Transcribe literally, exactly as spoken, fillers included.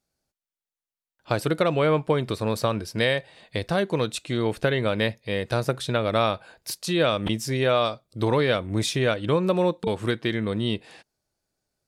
はい、それからもやもポイントそのさんですね。えー、太古の地球をふたりがね、えー、探索しながら土や水や泥や虫やいろんなものと触れているのに、